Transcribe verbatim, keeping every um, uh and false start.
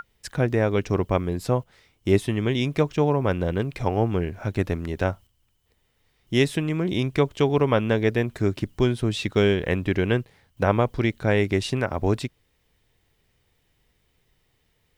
스칼 대학을 졸업하면서 예수님을 인격적으로 만나는 경험을 하게 됩니다. 예수님을 인격적으로 만나게 된 그 기쁜 소식을 앤드류는 남아프리카에 계신 아버지